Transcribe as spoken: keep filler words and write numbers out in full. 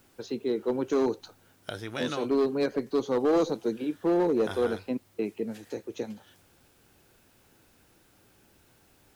Así que con mucho gusto. Así, bueno. Un saludo muy afectuoso a vos, a tu equipo y a Ajá. toda la gente que nos está escuchando.